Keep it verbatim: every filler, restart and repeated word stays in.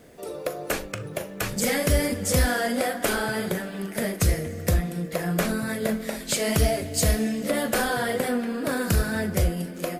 जगज्जालपालं खचत्कण्ठमालं शरच्चन्द्रबालं महादैत्य